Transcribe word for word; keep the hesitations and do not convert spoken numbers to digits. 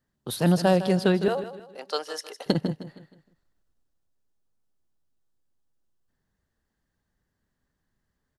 ¿Usted no sabe quién soy yo? Entonces, ¿qué?